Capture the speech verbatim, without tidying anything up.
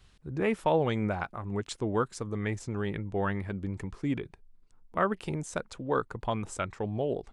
The day following that on which the works of the masonry and boring had been completed, Barbicane set to work upon the central mold.